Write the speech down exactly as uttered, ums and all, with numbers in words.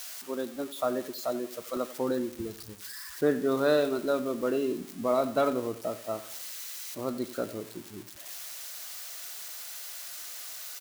पूरे एकदम साले के साले चप्पल फोड़े निकले थे। फिर जो है मतलब बड़ी बड़ा दर्द होता था, बहुत दिक्कत होती थी।